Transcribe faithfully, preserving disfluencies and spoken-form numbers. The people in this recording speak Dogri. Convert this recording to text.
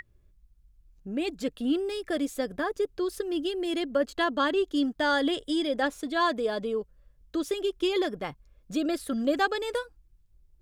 में जकीन नेईं करी सकदा जे तुस मिगी मेरे बजटा बाह्‌री कीमता आह्‌ले हीरे दा सुझाऽ देआ दे ओ! तुसें गी केह् लगदा ऐ जे में सुन्ने दा बने दां?